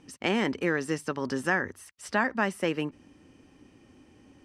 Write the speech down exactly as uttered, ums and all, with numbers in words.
and irresistible desserts. Start by saving